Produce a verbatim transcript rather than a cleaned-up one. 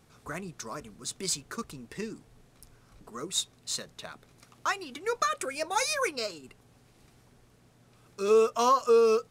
Granny Dryden was busy cooking poo. Gross, said Tap. I need a new battery in my hearing aid. Uh, uh, uh,